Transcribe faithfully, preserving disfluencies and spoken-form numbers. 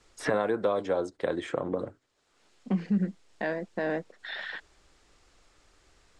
Senaryo daha cazip geldi şu an bana. Evet, evet.